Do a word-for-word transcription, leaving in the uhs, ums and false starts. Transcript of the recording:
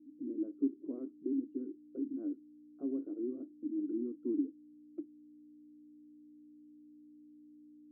en el Azud Quartz Venature Painar, aguas arriba en el río Turia.